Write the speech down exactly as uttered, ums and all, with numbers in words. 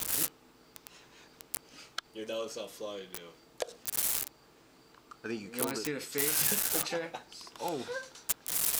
Yo, that was not flying, yo. I think you, you killed it. You want to see the face picture? Oh.